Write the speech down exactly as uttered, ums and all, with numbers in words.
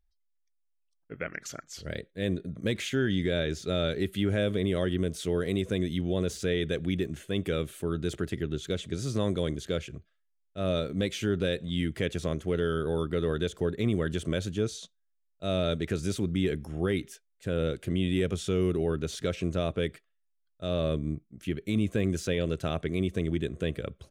if that makes sense. Right. And make sure you guys, uh, if you have any arguments or anything that you want to say that we didn't think of for this particular discussion, because this is an ongoing discussion, uh, make sure that you catch us on Twitter or go to our Discord, anywhere, just message us, uh, because this would be a great uh, community episode or discussion topic. Um, if you have anything to say on the topic, anything that we didn't think of,